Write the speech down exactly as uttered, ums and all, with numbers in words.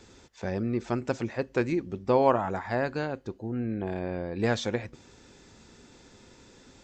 فاهمني؟ فانت في الحتة دي بتدور على حاجة تكون آه، ليها شريحة